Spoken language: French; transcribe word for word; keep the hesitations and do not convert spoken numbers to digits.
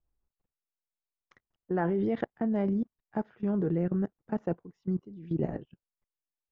La rivière Annaly, affluent de l'Erne, passe à proximité du village.